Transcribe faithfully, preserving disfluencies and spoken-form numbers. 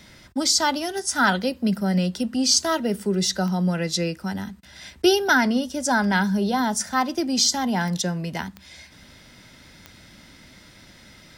مشتریان رو ترغیب میکنه که بیشتر به فروشگاه ها مراجعه کنن. به این معنی که در نهایت خرید بیشتری انجام میدن.